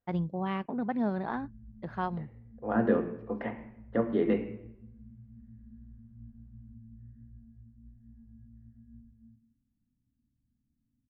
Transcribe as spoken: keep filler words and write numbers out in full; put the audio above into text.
Gia đình qua cũng đừng bất ngờ nữa, được không? Quá được, ok, chốt vậy đi.